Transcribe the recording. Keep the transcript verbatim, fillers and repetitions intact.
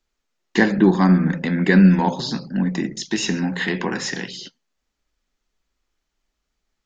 Caldoram et Mgan Mors ont été spécialement créés pour la série.